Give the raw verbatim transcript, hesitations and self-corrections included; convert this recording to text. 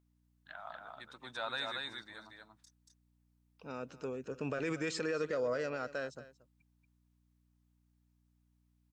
यार ये तो कुछ ज्यादा ही इजी दिया ना। हाँ तो, तो वही तो, तुम भले विदेश चले जाओ तो क्या हुआ भाई, हमें आता है ऐसा।